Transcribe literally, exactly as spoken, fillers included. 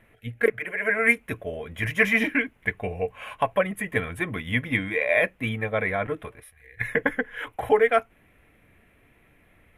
一回ビリビリビリビリってこう、ジュルジュルジュルジュルってこう、葉っぱについてるのを全部指でうえーって言いながらやるとですね、これが